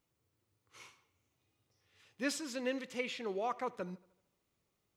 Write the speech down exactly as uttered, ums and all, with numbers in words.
This is an invitation to walk out the